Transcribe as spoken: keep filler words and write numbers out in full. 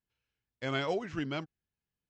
And I always remember